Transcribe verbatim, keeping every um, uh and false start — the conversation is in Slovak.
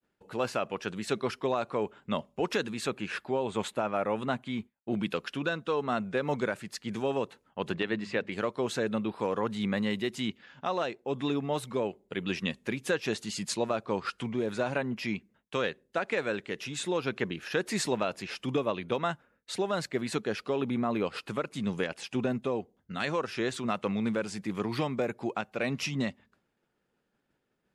Klesá počet vysokoškolákov, no počet vysokých škôl zostáva rovnaký. Úbytok študentov má demografický dôvod. Od deväťdesiatych rokov sa jednoducho rodí menej detí, ale aj odliv mozgov. Približne tridsaťšesť tisíc Slovákov študuje v zahraničí. To je také veľké číslo, že keby všetci Slováci študovali doma, slovenské vysoké školy by mali o štvrtinu viac študentov. Najhoršie sú na tom univerzity v Ružomberku a Trenčíne,